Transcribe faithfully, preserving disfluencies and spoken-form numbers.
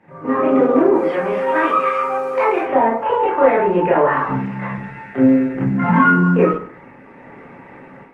Nothing to lose from your fight. And just uh, take it wherever you go, Alice. Here's